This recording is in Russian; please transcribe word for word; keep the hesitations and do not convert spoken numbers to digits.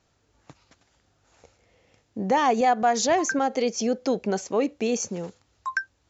да я обожаю смотреть youtube на свой песню